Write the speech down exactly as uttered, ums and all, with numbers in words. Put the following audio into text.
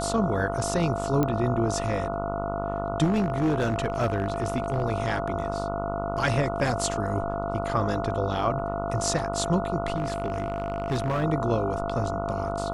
Somewhere a saying floated into his head. Doing good unto others is the only happiness. By heck, that's true, he commented aloud, and sat smoking peacefully, his mind aglow with pleasant thoughts.